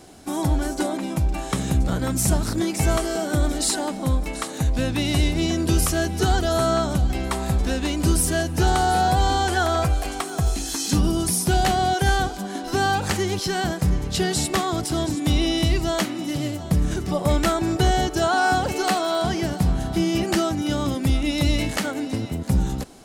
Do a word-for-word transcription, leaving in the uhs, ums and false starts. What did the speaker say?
همه دنیا منم سخت میگذره همه شبام. ببین دوست دارم، ببین دوست دارم، دوست دارم وقتی که چشماتو میبندی با من به دردای این دنیا میخندی.